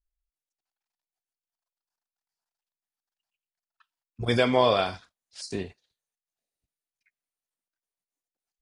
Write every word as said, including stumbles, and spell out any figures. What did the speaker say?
Muy de moda, sí.